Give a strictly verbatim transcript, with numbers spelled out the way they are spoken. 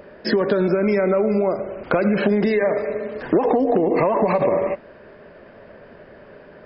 Si wa Tanzania anaumwa, kajifungia. Wako huko, hawako hapa.